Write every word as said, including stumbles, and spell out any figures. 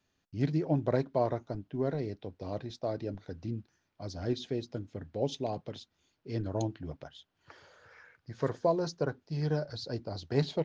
Hierdie onbruikbare kantore het op daardie stadium gedien as huisvesting vir boslapers en rondlopers. Die vervalle strukture is uit asbes